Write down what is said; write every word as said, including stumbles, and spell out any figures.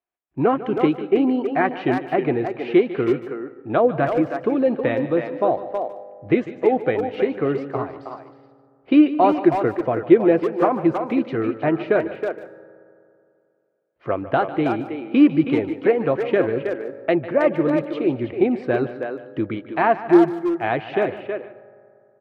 not to take any action against Shaker now that his stolen pen was found. This opened Shaker's eyes. He asked for forgiveness from his teacher and Sheriff. From that day, he became friend of Sheriff and gradually changed himself to be as good as Sheriff.